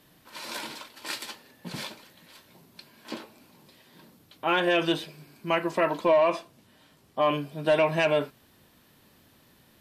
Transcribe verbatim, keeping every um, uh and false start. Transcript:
I have this microfiber cloth um, since I don't have a